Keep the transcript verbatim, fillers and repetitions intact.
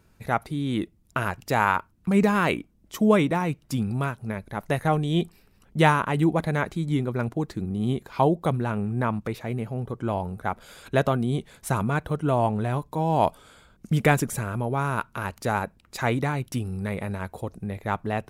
นะครับที่อาจจะไม่ได้ช่วยได้จริงมากนะครับแต่คราวนี้ยาอายุวัฒนะที่ยีนกำลังพูดถึงนี้เขากำลังนำไปใช้ในห้องทดลองครับและตอนนี้สามารถทดลองแล้วก็มีการศึกษามาว่าอาจจะใช้ได้จริงในอนาคตนะครับและ